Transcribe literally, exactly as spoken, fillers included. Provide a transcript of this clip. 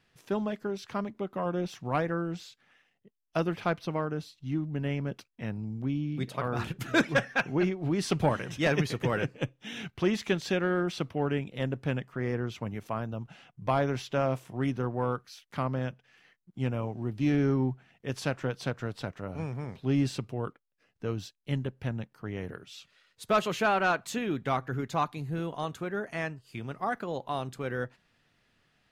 filmmakers, comic book artists, writers, other types of artists, you name it, and we we talk are, about it. we we support it. Yeah, we support it. Please consider supporting independent creators when you find them. Buy their stuff, read their works, comment, you know, review, et cetera, et cetera, et cetera. Mm-hmm. Please support those independent creators. Special shout out to Doctor Who Talking Who on Twitter and Human Arkle on Twitter.